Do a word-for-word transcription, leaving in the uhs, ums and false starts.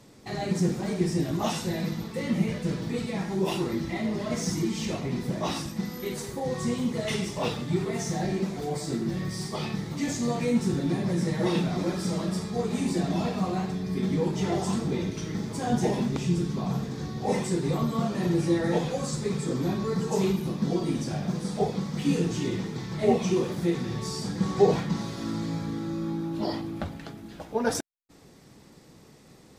L A to Vegas in a Mustang, then head to Big Apple for an N Y C shopping fest. It's fourteen days of U S A awesomeness. Just log into the members area of our website or use our mobile app for your chance to win. Terms and conditions apply. Head to the online members area or speak to a member of the team for more details. Pure Gym. Enjoy fitness.